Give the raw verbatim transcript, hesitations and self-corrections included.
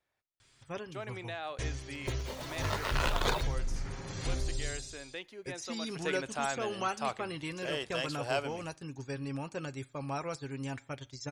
Joining me now is the manager of Sun Sports, Webster Garrison. Thank you again so much for taking the time and talking. Hey, thanks for having me.